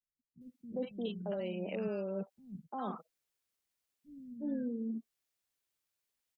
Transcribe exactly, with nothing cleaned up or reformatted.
ได้กินอะไรอย่างเงี้ยเอออ้ออือืมม